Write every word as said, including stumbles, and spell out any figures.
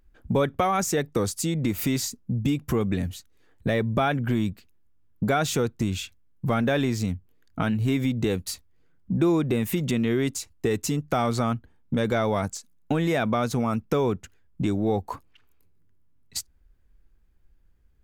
But power sector still dey face big problems like bad grid, gas shortage, vandalism and heavy debt. Though dem fit generate thirteen thousand megawatts, only about one third dey work.